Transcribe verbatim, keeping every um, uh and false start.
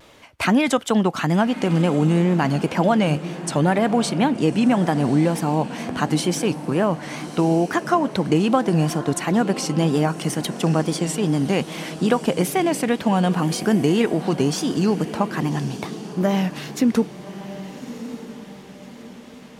당일 접종도 가능하기 때문에 오늘 만약에 병원에 전화를 해보시면 예비 명단에 올려서 받으실 수 있고요. 또 카카오톡, 네이버 등에서도 자녀 백신에 예약해서 접종받으실 수 있는데 이렇게 에스엔에스를 통하는 방식은 내일 오후 네 시 이후부터 가능합니다. 네, 지금 독